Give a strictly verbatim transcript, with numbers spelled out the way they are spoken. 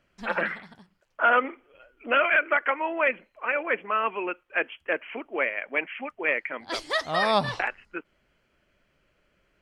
um, no, like I'm always, I always marvel at, at, at footwear when footwear comes up. Oh. That's the